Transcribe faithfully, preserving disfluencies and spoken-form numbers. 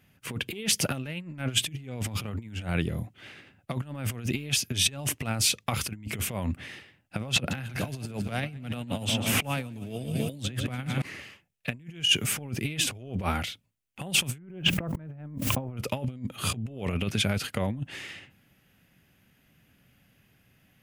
Voor het eerst alleen naar de studio van Groot Nieuws Radio. Ook nam hij voor het eerst zelf plaats achter de microfoon. Hij was er eigenlijk altijd wel bij, maar dan als fly on the wall, onzichtbaar. En nu dus voor het eerst hoorbaar. Hans van Vuren sprak met hem over het album Geboren. Dat is uitgekomen.